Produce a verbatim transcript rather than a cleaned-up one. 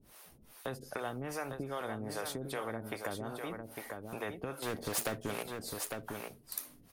És la més antiga organització geogràfica d'àmbit de tots els Estats Units.